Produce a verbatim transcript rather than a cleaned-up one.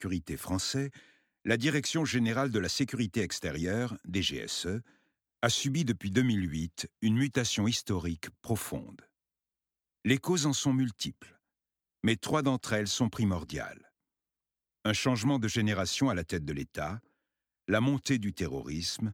sécurité français, la Direction générale de la sécurité extérieure, D G S E, a subi depuis deux mille huit une mutation historique profonde. Les causes en sont multiples, mais trois d'entre elles sont primordiales. Un changement de génération à la tête de l'État, la montée du terrorisme